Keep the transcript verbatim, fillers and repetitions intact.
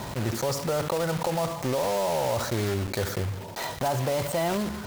לתפוס בכל מיני מקומות לא הכי כיפים. ואז בעצם